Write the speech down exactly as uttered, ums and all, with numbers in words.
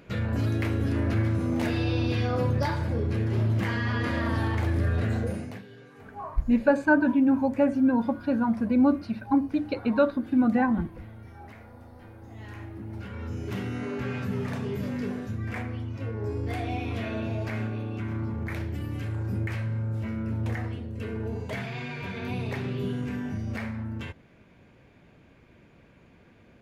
Les façades du nouveau casino représentent des motifs antiques et d'autres plus modernes.